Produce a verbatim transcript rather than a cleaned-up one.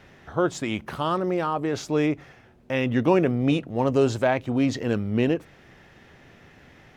hurts the economy, obviously, and you're going to meet one of those evacuees in a minute.